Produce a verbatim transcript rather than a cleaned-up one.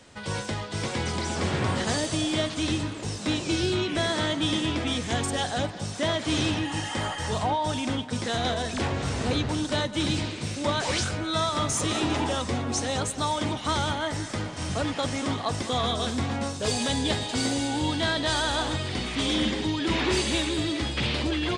هديتي بإيماني بها سأبتدي وأعلن القتال ريب غدي وإخلاصي له سيصنع المحال فانتظر الأبطال دوما يأتوننا في قلوبهم كل